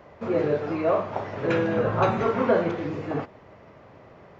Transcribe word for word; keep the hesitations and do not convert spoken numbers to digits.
yaratıyor. Ee, aslında bu da hepimizin